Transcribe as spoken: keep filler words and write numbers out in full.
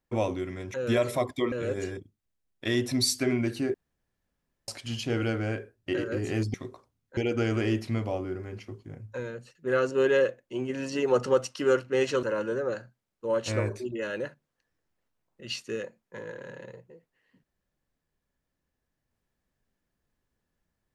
bağlıyorum en çok. Diğer Evet. faktör Evet. e, eğitim sistemindeki baskıcı çevre ve e, e, Evet. ez çok. Yere dayalı eğitime bağlıyorum en çok yani. Evet. Biraz böyle İngilizceyi matematik gibi öğretmeye çalışıyor herhalde değil mi? Doğaçlama Evet. değil yani. İşte eee